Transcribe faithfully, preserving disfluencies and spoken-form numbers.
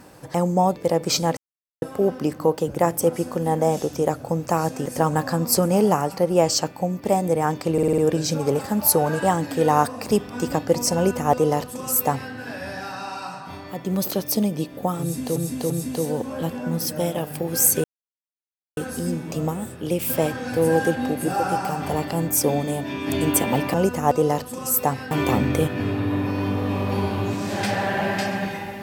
È un modo per avvicinarsi al pubblico che grazie ai piccoli aneddoti raccontati tra una canzone e l'altra riesce a comprendere anche le origini delle canzoni e anche la criptica personalità dell'artista. A dimostrazione di quanto, quanto l'atmosfera fosse intima, l'effetto del pubblico che canta la canzone insieme alla tonalità dell'artista cantante.